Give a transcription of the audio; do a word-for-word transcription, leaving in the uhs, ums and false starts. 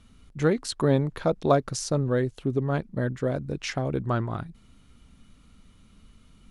Drake's grin cut like a sunray through the nightmare dread that shrouded my mind.